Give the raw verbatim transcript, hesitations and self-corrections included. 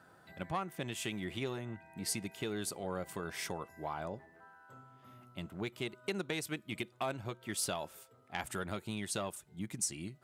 And upon finishing your healing, you see the killer's aura for a short while. And Wicked, in the basement, you can unhook yourself. After unhooking yourself, you can see